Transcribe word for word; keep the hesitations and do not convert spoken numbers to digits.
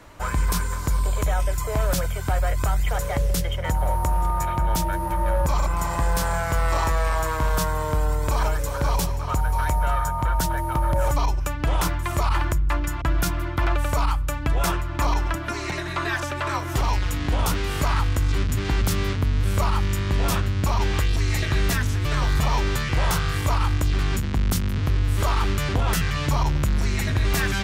two thousand four, runway two five right at Foxtrot, taxi position and hold.